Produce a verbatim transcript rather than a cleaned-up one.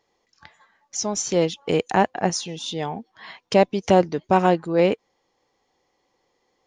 Son siège est à Asunción, capitale du Paraguay.